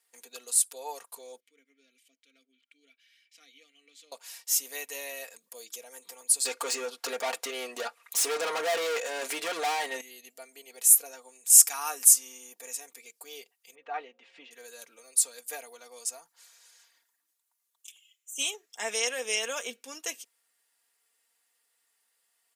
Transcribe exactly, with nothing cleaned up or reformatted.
esempio dello sporco, oppure proprio dal fatto della cultura. Sai, io non lo so, si vede, poi chiaramente non so se è così da tutte le parti in India, si vedono magari eh, video online di, di bambini per strada con scalzi, per esempio, che qui in Italia è difficile vederlo, non so, è vera quella cosa? Sì, è vero, è vero. Il punto è che